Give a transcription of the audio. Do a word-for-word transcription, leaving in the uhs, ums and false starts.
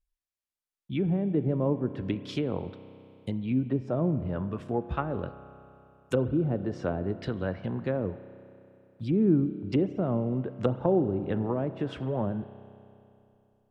You handed him over to be killed, and you disowned him before Pilate, though he had decided to let him go. You disowned the holy and righteous one